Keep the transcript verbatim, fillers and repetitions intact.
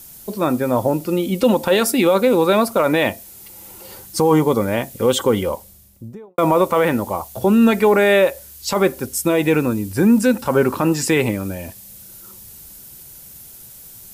ことなんていうのは本当にいともたやすいわけでございますからね。そういうことね。よし来いよ。で、お前まだ食べへんのか。こんだけ俺喋って繋いでるのに全然食べる感じせえへんよね。